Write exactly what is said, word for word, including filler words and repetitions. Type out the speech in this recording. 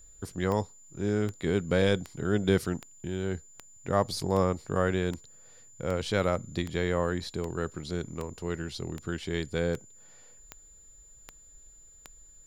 from y'all. Yeah, good, bad, or indifferent. Yeah, drop us a line right in. Uh, shout out to D J R. He's still representing on Twitter, so we appreciate that.